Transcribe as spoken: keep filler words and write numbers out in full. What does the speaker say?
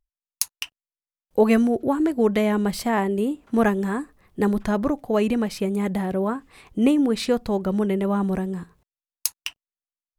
Ũgemu wa mĩgũnda ya macani Murang'a na mũtambũrũko wa irĩma cia Nyandarua nĩ imwe cia ũtonga mũnene wa Murang'a